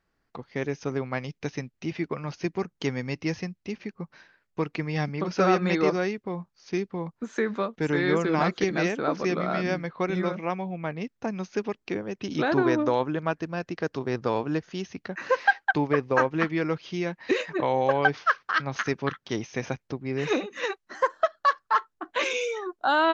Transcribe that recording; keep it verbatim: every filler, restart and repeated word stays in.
coger eso de humanista científico. No sé por qué me metí a científico, porque mis Por amigos se tus habían metido amigos. ahí, pues, sí, pues. Sí, pues, Pero sí, yo sí, uno nada al que final ver, se va pues por si a los mí me iba mejor en los amigos. ramos humanistas, no sé por qué me metí. Y tuve Claro, doble matemática, tuve doble física, tuve doble biología. Oh, no sé por qué hice esa estupidez.